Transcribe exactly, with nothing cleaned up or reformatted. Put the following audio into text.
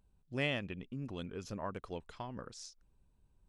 Land in England is an article of commerce.